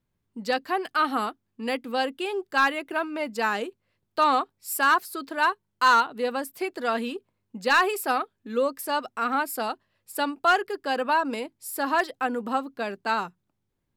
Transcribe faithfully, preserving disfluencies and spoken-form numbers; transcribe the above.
जखन अहाँ नेटवर्किंग कार्यक्रममे जाय तँ साफ सुथरा आ व्यवस्थित रही जाहिसँ लोकसभ अहाँसँ सम्पर्क करबामे सहज अनुभव करताह।